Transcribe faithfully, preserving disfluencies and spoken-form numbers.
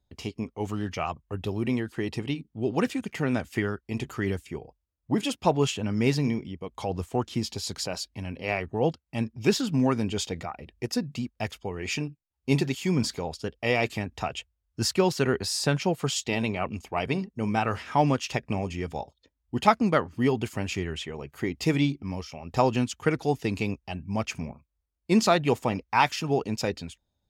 taking over your job or diluting your creativity? Well, what if you could turn that fear into creative fuel? We've just published an amazing new ebook called The Four Keys to Success in an A I World. And this is more than just a guide. It's a deep exploration into the human skills that A I can't touch, the skills that are essential for standing out and thriving, no matter how much technology evolves. We're talking about real differentiators here, like creativity, emotional intelligence, critical thinking, and much more. Inside, you'll find actionable insights and